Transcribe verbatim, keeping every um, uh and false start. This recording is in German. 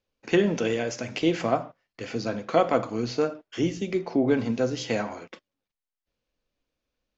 Pillendreher ist ein Käfer, der für seine Körpergröße riesige Kugeln hinter sich her rollt.